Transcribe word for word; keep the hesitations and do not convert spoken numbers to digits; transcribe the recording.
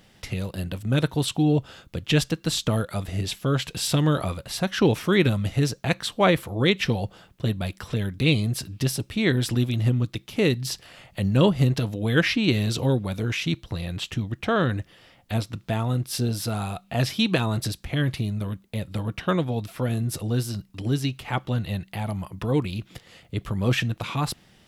tail end of medical school, but just at the start of his first summer of sexual freedom, his ex-wife Rachel, played by Claire Danes, disappears, leaving him with the kids and no hint of where she is or whether she plans to return. As the balances, uh, as he balances parenting the the return of old friends Liz, Lizzie Kaplan and Adam Brody, a promotion at the hospital,